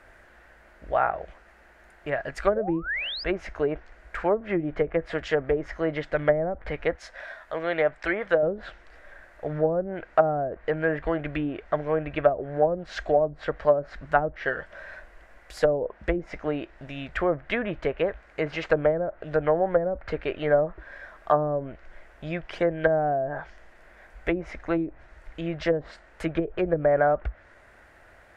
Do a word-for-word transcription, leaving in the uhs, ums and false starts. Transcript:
Wow. Yeah, it's going to be basically Tour of Duty tickets, which are basically just the man-up tickets. I'm going to have three of those. One, uh, and there's going to be, I'm going to give out one Squad Surplus voucher. So, basically, the Tour of Duty ticket is just a man-up, the normal man-up ticket, you know. Um, you can, uh, basically, you just, to get into man-up,